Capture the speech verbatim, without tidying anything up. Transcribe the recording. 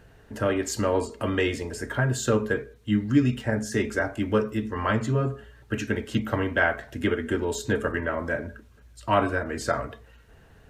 I'm telling you, it smells amazing. It's the kind of soap that you really can't say exactly what it reminds you of, but you're going to keep coming back to give it a good little sniff every now and then, as odd as that may sound.